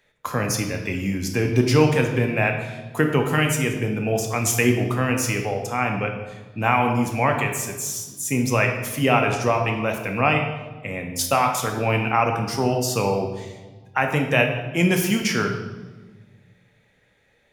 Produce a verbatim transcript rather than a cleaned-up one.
currency that they use. The the joke has been that cryptocurrency has been the most unstable currency of all time, but now in these markets, it's, it seems like fiat is dropping left and right, and stocks are going out of control. So I think that in the future,